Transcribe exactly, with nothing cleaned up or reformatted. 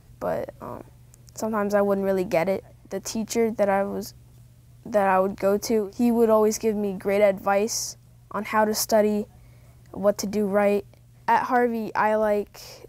but um, sometimes I wouldn't really get it. The teacher that I was, that I would go to, he would always give me great advice on how to study, what to do right. At Harvey, I like